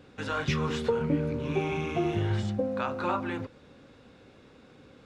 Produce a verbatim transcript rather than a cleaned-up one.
За чувствами вниз, как капли.